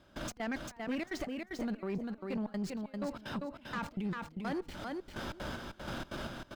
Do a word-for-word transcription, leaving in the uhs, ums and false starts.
Democrat leaders, leaders, some of the Republican ones, ones who have to do have to do one, one.